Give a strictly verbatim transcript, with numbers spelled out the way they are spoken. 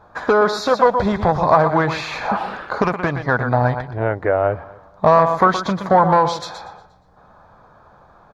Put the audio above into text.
There are several people I wish could have been here tonight. Oh, God. Uh, first and foremost,